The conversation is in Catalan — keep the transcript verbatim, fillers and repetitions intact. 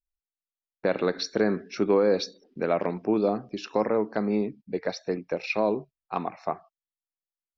Per l'extrem sud-oest de la Rompuda discorre el Camí de Castellterçol a Marfà.